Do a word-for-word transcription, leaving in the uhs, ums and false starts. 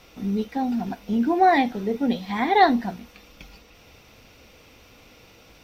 މިކަން ހަމަ އެނގުމާއެކު ލިބުނީ ހައިރާންކަމެއް